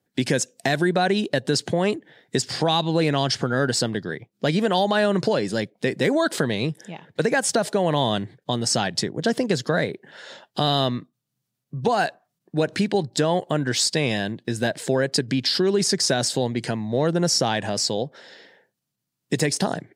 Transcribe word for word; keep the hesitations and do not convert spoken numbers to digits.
because everybody at this point is probably an entrepreneur to some degree. Like even all my own employees, like they, they work for me, yeah. but they got stuff going on on the side too, which I think is great. Um, but what people don't understand is that for it to be truly successful and become more than a side hustle, it takes time.